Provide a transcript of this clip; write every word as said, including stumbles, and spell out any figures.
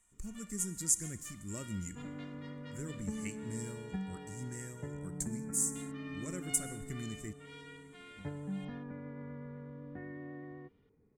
public isn't just gonna keep loving you. There'll be hate mail or email or tweets, whatever type of communication.